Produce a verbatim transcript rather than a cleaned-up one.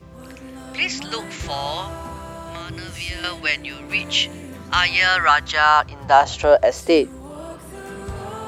Please look for Manervia when you reach Ayer Rajah Industrial Estate.